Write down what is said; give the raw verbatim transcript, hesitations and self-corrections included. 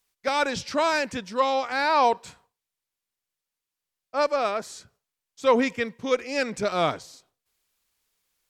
God is trying to draw out of us so he can put into us.